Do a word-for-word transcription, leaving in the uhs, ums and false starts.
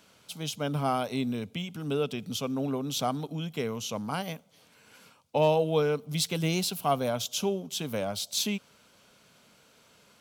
hvis man har en bibel med, og det er den sådan nogenlunde samme udgave som mig. Og øh, vi skal læse fra vers to til vers ti.